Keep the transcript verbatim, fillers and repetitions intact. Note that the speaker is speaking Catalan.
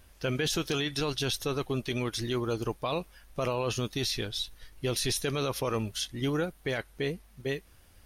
També s'utilitza el gestor de continguts lliure Drupal per a les notícies i el sistema de fòrums lliure P H P B.